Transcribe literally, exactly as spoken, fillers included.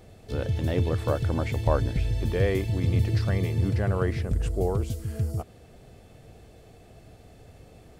The enabler for our commercial partners. Today, we need to train a new generation of explorers.